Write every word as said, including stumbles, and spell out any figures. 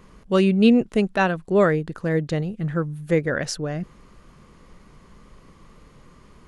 Well, you needn't think that of Glory, declared Jenny in her vigorous way.